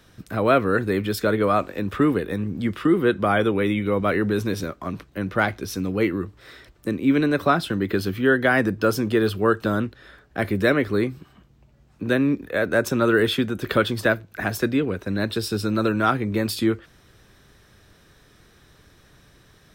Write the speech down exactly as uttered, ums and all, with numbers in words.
However, they've just got to go out and prove it. And you prove it by the way you go about your business on, in practice, in the weight room, and even in the classroom. Because if you're a guy that doesn't get his work done academically, then that's another issue that the coaching staff has to deal with. And that just is another knock against you